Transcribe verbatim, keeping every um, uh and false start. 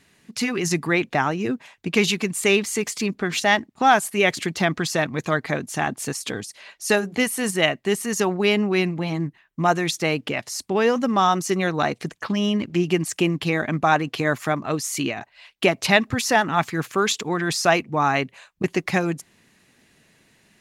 Two is a great value because you can save sixteen percent plus the extra ten percent with our code Sad Sisters. So this is it. This is a win-win-win Mother's Day gift. Spoil the moms in your life with clean vegan skincare and body care from Osea. Get ten percent off your first order site-wide with the code